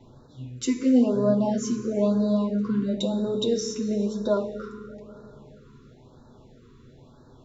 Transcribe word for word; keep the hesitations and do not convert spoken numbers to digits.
Chicken liver, nasi goreng, yam cunut, and lotus leaf duck.